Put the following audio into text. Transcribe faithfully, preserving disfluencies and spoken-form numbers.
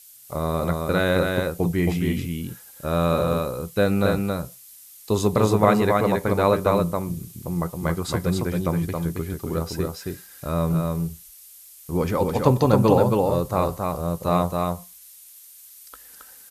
na které to poběží. Ten, ten to zobrazování, reklama a tak dále, dále tam, tam Microsoft není, takže tam bych řekl, že to bude asi, asi um, nebo že o, o tom to nebylo, nebylo ta, ta, ta, ta